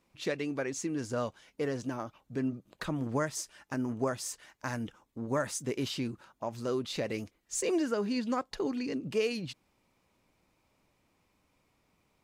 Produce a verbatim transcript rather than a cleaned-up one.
shedding, but it seems as though it has now been become worse and worse and worse. The issue of load shedding seems as though he's not totally engaged.